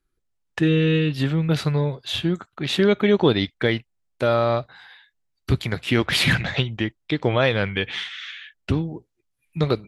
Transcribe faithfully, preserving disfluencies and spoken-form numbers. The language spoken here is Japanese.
で、自分がその修学、修学旅行で一回行った時の記憶しかないんで、結構前なんで、どう、なんか